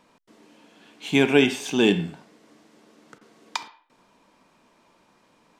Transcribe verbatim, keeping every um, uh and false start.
Hiraethlyn.